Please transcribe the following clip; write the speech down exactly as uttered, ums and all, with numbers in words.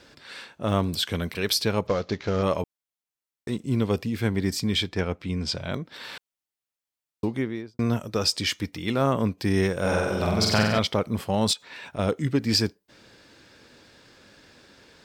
Ähm, das können Krebstherapeutika, aber innovative medizinische Therapien sein. So gewesen, dass die Spitäler und die äh, Landeskrankenanstaltenfonds äh, über diese